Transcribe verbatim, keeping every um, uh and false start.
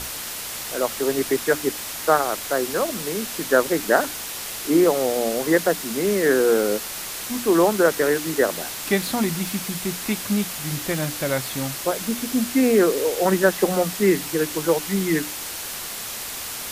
Alors sur une épaisseur qui n'est pas, pas énorme, mais c'est de la vraie glace. Et on, on vient patiner euh, tout au long de la période hivernale. Quelles sont les difficultés techniques d'une telle installation? ouais, Difficultés, on les a surmontées. Je dirais qu'aujourd'hui,